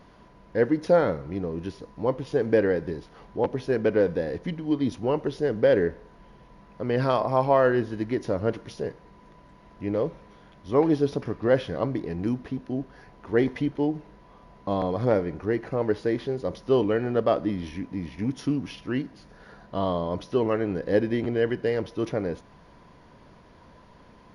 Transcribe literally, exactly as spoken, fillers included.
Every time, you know, just one percent better at this, one percent better at that. If you do at least one percent better, I mean, how, how hard is it to get to one hundred percent? You know? As long as there's some progression. I'm meeting new people, great people. Um, I'm having great conversations. I'm still learning about these these YouTube streets. Uh, I'm still learning the editing and everything. I'm still trying to